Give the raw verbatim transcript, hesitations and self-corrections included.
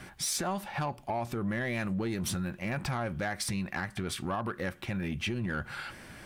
Self-help author Marianne Williamson and anti-vaccine activist Robert F. Kennedy Junior